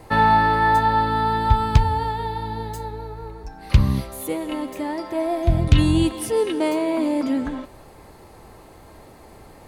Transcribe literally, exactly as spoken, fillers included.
背中で見つめる